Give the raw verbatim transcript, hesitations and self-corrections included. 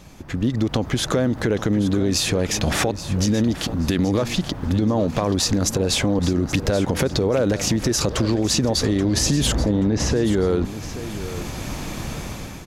public, d'autant plus quand même que la commune de Grésy-sur-Aix est en forte dynamique démographique. Demain, on parle aussi de l'installation de l'hôpital. En fait, voilà, l'activité sera toujours aussi dense. Et aussi, ce qu'on essaye...